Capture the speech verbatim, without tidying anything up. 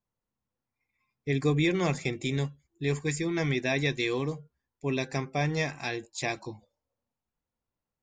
El gobierno argentino le ofreció una medalla de oro por la campaña al Chaco.